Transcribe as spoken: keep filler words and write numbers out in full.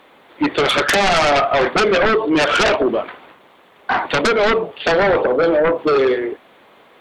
התרחקה הרבה מאוד מאחרי החורבן. הרבה מאוד צרות, הרבה מאוד